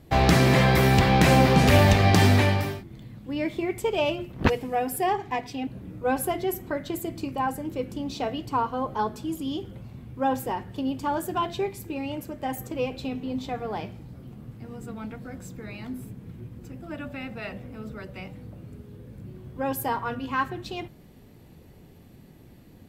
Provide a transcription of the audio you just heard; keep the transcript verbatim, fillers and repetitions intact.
We are here today with Rosa at Champ. Rosa just purchased a two thousand fifteen Chevy Tahoe L T Z. Rosa, can you tell us about your experience with us today at Champion Chevrolet? It was a wonderful experience. It took a little bit, but it was worth it. Rosa, on behalf of Champion